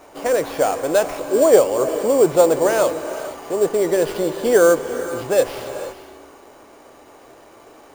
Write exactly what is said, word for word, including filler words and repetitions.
mechanic shop, and that's oil or fluids on the ground. The only thing you're going to see here is this.